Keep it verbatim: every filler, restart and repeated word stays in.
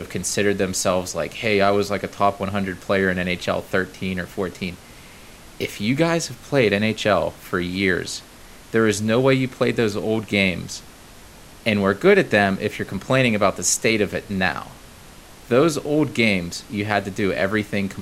considered themselves like, hey, I was like a top one hundred player in N H L thirteen or fourteen. If you guys have played N H L for years, there is no way you played those old games and were good at them if you're complaining about the state of it now. Those old games, you had to do everything